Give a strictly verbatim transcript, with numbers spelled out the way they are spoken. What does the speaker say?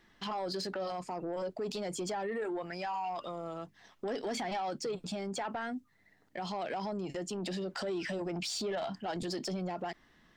还有就是个法国规定的节假日，我们要呃，我我想要这一天加班，然后然后你的经理就是可以可以我给你批了，然后你就是这天加班。